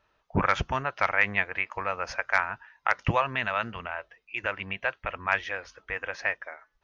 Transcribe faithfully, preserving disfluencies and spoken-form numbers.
Correspon a terreny agrícola de secà actualment abandonat i delimitat per marges de pedra seca.